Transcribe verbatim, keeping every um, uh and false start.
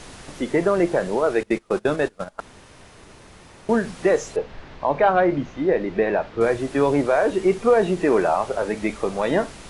pratiqué dans les canaux avec des creux d'un mètre vingt. Houle d'Est. En Caraïbes ici, elle est belle à peu agitée au rivage et peu agitée au large avec des creux moyens